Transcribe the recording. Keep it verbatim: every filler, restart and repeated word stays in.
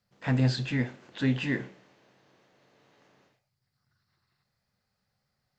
看电视剧、追剧。